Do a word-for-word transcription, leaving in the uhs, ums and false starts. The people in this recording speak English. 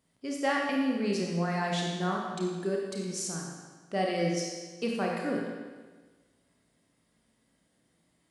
Is that any reason why I should not do good to his son? That is, if I could.